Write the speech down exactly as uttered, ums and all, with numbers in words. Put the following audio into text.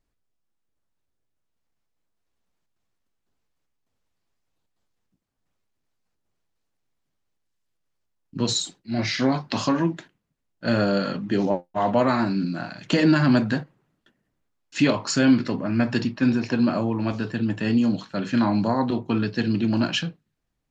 بص، مشروع التخرج آه بيبقى عبارة عن كأنها مادة. في أقسام بتبقى المادة دي بتنزل ترم أول ومادة ترم تاني ومختلفين عن بعض، وكل ترم ليه مناقشة.